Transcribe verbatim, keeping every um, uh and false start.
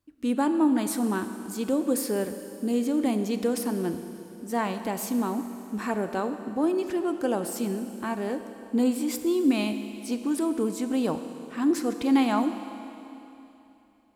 बिबान मावनाय समा जिद' बोसोर नैजौ दाइनजिद' सानमोन, जाय दासिमाव भारतआव बयनिख्रुइबो गोलावसिन आरो नैजिस्नि मे जिगुजौ द'जिब्रैआव हां सरथेनायाव